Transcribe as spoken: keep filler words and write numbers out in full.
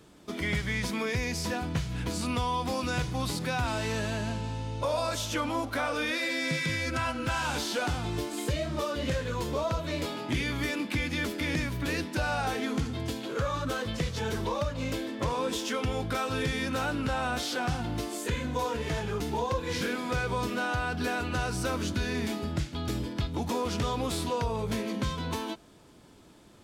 Візьмися, знову не пускає. Ось чому калина наша символ є любові, і вінки дівки вплітають гронаті червоні. Ось чому калина наша символ є любові, живе вона для нас завжди у кожному слові.